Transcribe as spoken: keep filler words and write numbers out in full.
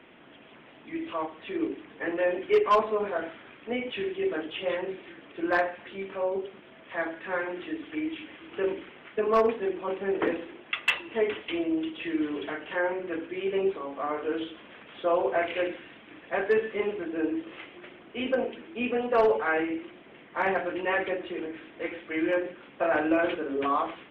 you talk to. And then it also has need to give a chance to let people have time to speak. The, the most important is take into account the feelings of others. So at this, at this incident, even, even though I, I have a negative experience, but I learned a lot.